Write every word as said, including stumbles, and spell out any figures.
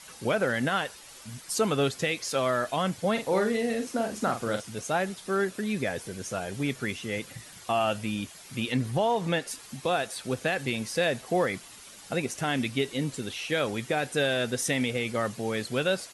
whether or not some of those takes are on point, or it's not. It's not for us to decide. It's for for you guys to decide. We appreciate uh, the the involvement. But with that being said, Corey, I think it's time to get into the show. We've got uh, the Sammy Hagar boys with us.